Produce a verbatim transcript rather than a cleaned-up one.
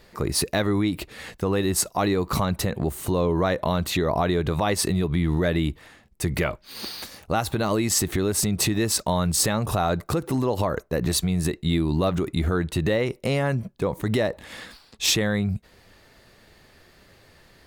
So every week, the latest audio content will flow right onto your audio device and you'll be ready to go. Last but not least, if you're listening to this on SoundCloud, click the little heart. That just means that you loved what you heard today. And don't forget, sharing